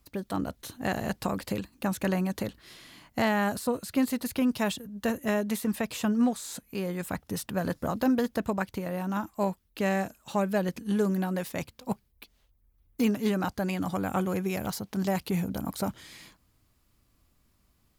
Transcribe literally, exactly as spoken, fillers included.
spritandet eh, ett tag till, ganska länge till. Eh, så Skin City Skincares de, eh, Disinfection Mousse är ju faktiskt väldigt bra. Den biter på bakterierna och eh, har väldigt lugnande effekt, och in, i och med att den innehåller aloe vera, så att den läker huden också.